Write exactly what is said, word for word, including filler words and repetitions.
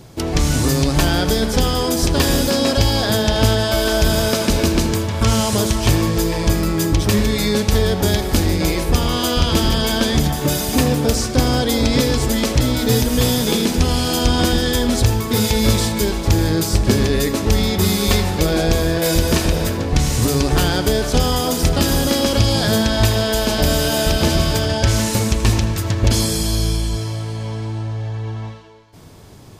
We'll have its own standard ad. How much change do you typically find if a study is repeated many times? Each statistic we declare will have its own standard ad.